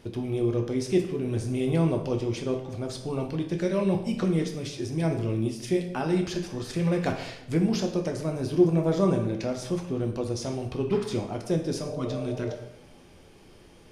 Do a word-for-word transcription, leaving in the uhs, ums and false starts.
bytu Unii Europejskiej, w którym zmieniono podział środków na wspólną politykę rolną i konieczność zmian w rolnictwie, ale i przetwórstwie mleka. Wymusza to tak zwane zrównoważone mleczarstwo, w którym poza samą produkcją akcenty są kładzione także